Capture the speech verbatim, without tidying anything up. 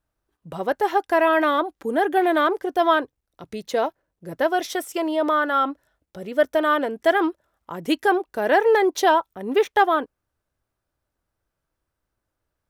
भवतः कराणां पुनर्गणनां कृतवान्, अपि च गतवर्षस्य नियमानां परिवर्तनानन्तरम् अधिकं करर्णञ्च अन्विष्टवान्।